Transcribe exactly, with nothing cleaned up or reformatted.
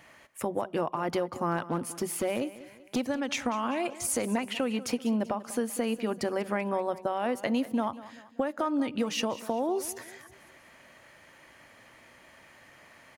for what your ideal client wants to see. Give them a try. So make sure you're ticking the boxes, see if you're delivering all of those. And if not, work on the, your shortfalls.